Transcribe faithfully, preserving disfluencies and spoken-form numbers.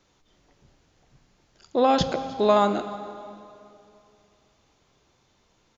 лашка лана